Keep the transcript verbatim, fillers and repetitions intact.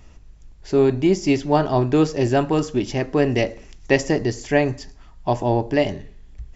so this is one of those examples which happened that tested the strength of our plan.